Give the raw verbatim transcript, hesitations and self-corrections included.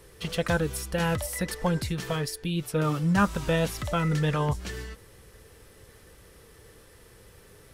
To check out its stats, six point two five speed, so not the best, but in the middle.